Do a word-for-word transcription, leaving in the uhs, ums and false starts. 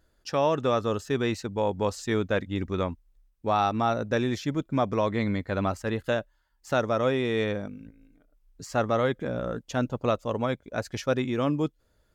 چهار دو هزار و سه بیس با با سئو درگیر بودم و ما دلیلش بود که ما بلاگینگ میکردم از طریق سرورهای سرورهای چند تا پلتفرم‌های از کشور ایران بود